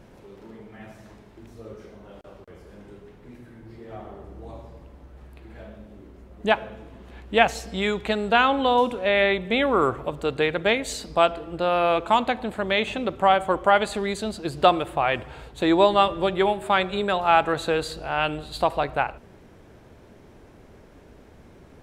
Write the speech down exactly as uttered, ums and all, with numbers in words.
uh, doing mass research on that database, and if we are what we can do. Yeah. Yes, you can download a mirror of the database, but the contact information, the pri for privacy reasons, is dumbified. So you will not, you won't find email addresses and stuff like that.